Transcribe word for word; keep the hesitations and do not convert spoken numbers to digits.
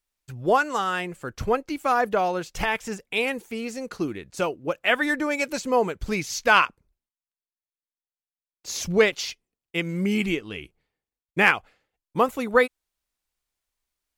One line for twenty-five dollars, taxes and fees included. So whatever you're doing at this moment, please stop. Switch immediately. Now, monthly rate